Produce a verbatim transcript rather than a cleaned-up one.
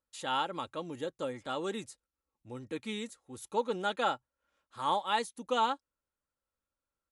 शार म्हाका म्हज्या तळटावरीच, म्हणटकीच हुस्को करनाका. हांव आयज तुका